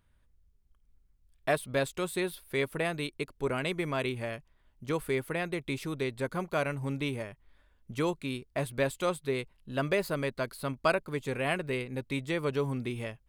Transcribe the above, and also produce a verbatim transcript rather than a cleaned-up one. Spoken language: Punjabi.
ਐਸਬੈਸਟੋਸਿਸ ਫੇਫੜਿਆਂ ਦੀ ਇੱਕ ਪੁਰਾਣੀ ਬਿਮਾਰੀ ਹੈ ਜੋ ਫੇਫੜਿਆਂ ਦੇ ਟਿਸ਼ੂ ਦੇ ਜ਼ਖ਼ਮ ਕਾਰਨ ਹੁੰਦੀ ਹੈ, ਜੋ ਕਿ ਐਸਬੈਸਟੋਸ ਦੇ ਲੰਬੇ ਸਮੇਂ ਤੱਕ ਸੰਪਰਕ ਵਿੱਚ ਰਹਿਣ ਦੇ ਨਤੀਜੇ ਵਜੋਂ ਹੁੰਦੀ ਹੈ।